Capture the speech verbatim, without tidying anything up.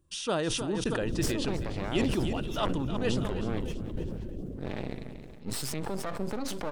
ഷായ fruit കഴിച്ച ശേഷം എനിക്ക് വല്ലാത്ത ഉന്മേഷം തോന്നുന്നു.